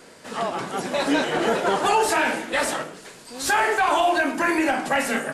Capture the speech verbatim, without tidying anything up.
Oh. Wilson! Yes, sir. Search the hold and bring me the prisoner.